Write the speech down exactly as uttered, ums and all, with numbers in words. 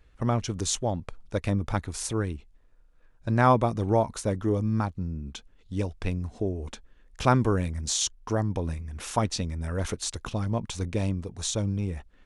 From out of the swamp there came a pack of three, and now about the rocks there grew a maddened, yelping horde, clambering and scrambling and fighting in their efforts to climb up to the game that was so near,